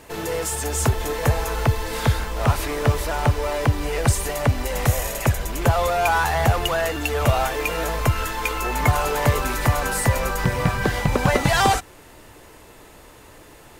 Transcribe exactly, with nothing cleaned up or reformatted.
I feel fine when you stand there. Know where I am when you are here. Well, my way becomes so clear when you're